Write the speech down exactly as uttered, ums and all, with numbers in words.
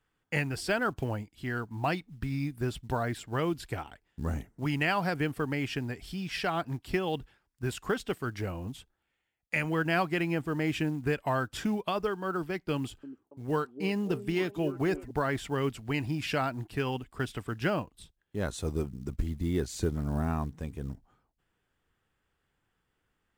And the center point here might be this Bryce Rhodes guy. Right. We now have information that he shot and killed this Christopher Jones, and we're now getting information that our two other murder victims were in the vehicle with Bryce Rhodes when he shot and killed Christopher Jones. Yeah, so the, the P D is sitting around thinking,